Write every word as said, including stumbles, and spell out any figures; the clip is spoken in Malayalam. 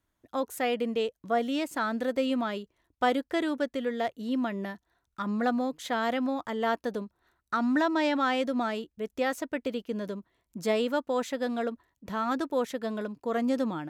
ഓക്സൈഡിന്റെ വലിയ സാന്ദ്രതയുമായി പരുക്കരൂപത്തിലുള്ള ഈ മണ്ണ് അമ്ലമോ ക്ഷാരമോ അല്ലാത്തതും അമ്ലമയമായതുമായി വ്യത്യാസപ്പെട്ടിരിക്കുന്നതും ജൈവപോഷകങ്ങളും ധാതുപോഷകങ്ങളും കുറഞ്ഞതുമാണ്.